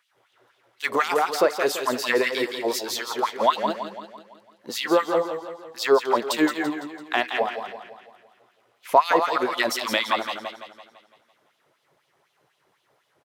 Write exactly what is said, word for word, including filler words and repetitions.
The graphs like this one say that e equals zero point one, zero, zero point two, and one. five voted against omega.